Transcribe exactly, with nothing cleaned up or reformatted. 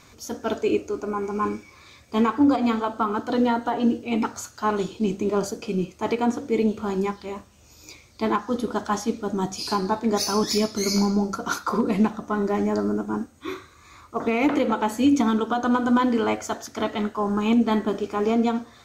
seperti itu teman-teman. Dan aku nggak nyangka banget ternyata ini enak sekali. Nih tinggal segini, tadi kan sepiring banyak ya. Dan aku juga kasih buat majikan, tapi nggak tahu dia belum ngomong ke aku enak apa enggaknya teman-teman. Oke, terima kasih. Jangan lupa teman-teman di like, subscribe, and comment. Dan bagi kalian yang